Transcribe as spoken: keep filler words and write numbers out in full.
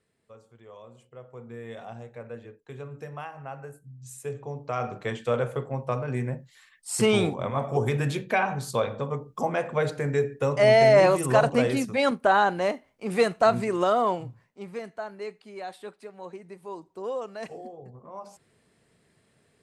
Velozes e Furiosos para poder arrecadar dinheiro, porque já não tem mais nada de ser contado, que a história foi contada ali, né? Tipo, Sim, é uma corrida de carro só, então como é que vai estender tanto? Não tem é, nem os vilão caras têm para que isso. inventar, né? Inventar Hum, vilão, inventar nego que achou que tinha morrido e voltou, né? Pô, nossa.